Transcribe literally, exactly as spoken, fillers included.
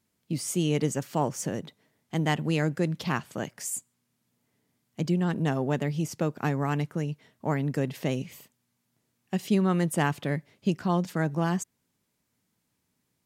You see it is a falsehood, and that we are good Catholics." I do not know whether he spoke ironically or in good faith. A few moments after, he called for a glass